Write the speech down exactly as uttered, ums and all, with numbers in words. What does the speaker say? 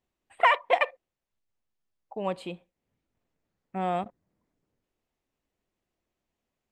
Conte. Ah,